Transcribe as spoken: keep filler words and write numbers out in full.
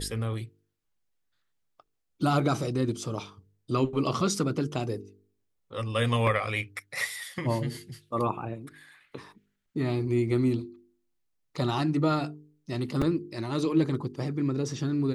في ثانوي؟ لا، هرجع في اعدادي بصراحه، لو بالاخص تبقى تالتة اعدادي. الله ينور عليك. اه صراحه يعني، يعني جميله. كان عندي بقى يعني كمان، يعني انا عايز اقول لك انا كنت بحب المدرسه عشان المدرسين